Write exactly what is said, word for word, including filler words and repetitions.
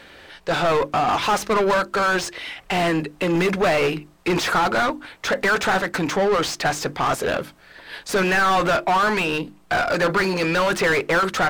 the ho- uh, hospital workers, and in Midway in Chicago, tra- air traffic controllers tested positive. So now the Army, uh, they're bringing in military air traffic